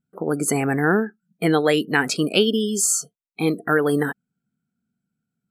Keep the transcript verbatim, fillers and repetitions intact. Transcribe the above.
Examiner in the late nineteen eighties and early nineties.